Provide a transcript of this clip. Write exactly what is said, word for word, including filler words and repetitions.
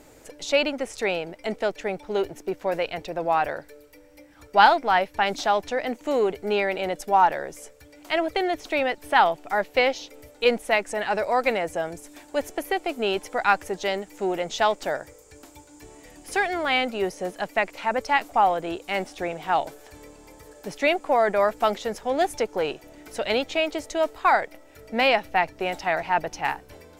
shading the stream and filtering pollutants before they enter the water. Wildlife find shelter and food near and in its waters. And within the stream itself are fish, insects, and other organisms with specific needs for oxygen, food, and shelter. Certain land uses affect habitat quality and stream health. The stream corridor functions holistically, so any changes to a part may affect the entire habitat.